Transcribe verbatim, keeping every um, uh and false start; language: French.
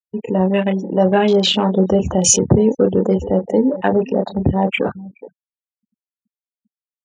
La, vari la variation de delta C P ou de delta T avec la température.